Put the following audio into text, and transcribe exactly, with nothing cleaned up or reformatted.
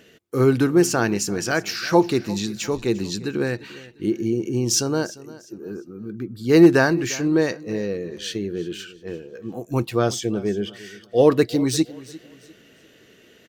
öldürme sahnesi mesela şok edici, şok edicidir ve insana yeniden düşünme şeyi verir, motivasyonu verir. Oradaki müzik